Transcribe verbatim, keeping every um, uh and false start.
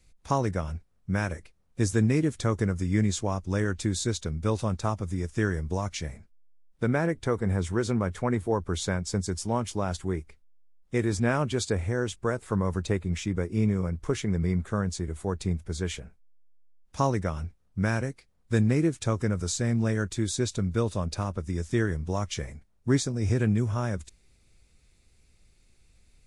Polygon, Matic, is the native token of the Uniswap Layer two system built on top of the Ethereum blockchain. The Matic token has risen by twenty-four percent since its launch last week. It is now just a hair's breadth from overtaking Shiba Inu and pushing the meme currency to fourteenth position. Polygon, Matic, the native token of the same Layer two system built on top of the Ethereum blockchain, recently hit a new high of